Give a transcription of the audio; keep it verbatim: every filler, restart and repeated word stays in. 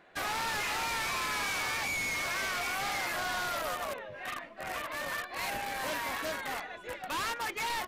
¡Vamos, Jet!